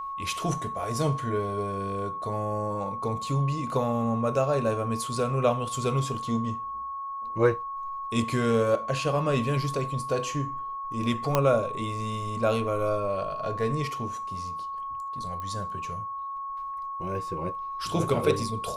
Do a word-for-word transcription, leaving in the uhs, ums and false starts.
Et je trouve que par exemple, euh, quand, quand Kyuubi, quand Madara il arrive à mettre Susanoo, l'armure Susanoo sur le Kyuubi, Ouais. et que euh, Hashirama il vient juste avec une statue, et les points là, et il arrive à, la- à gagner, je trouve qu'ils qu'ils ont abusé un peu, tu vois. Ouais, c'est vrai. Je Je suis trouve qu'en d'accord fait, avec ils ont trop